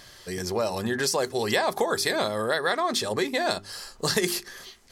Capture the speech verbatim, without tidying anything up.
as well. And you're just like, well, yeah, of course. Yeah. Right, right on, Shelby. Yeah. Like,